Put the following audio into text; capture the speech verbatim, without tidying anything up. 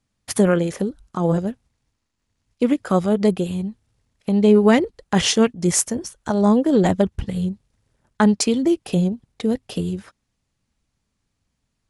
After a little, however, he recovered again, and they went a short distance along a level plain until they came to a cave.